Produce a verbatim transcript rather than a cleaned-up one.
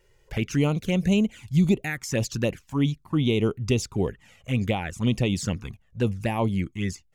Patreon campaign, you get access to that free creator Discord. And guys, let me tell you something. The value is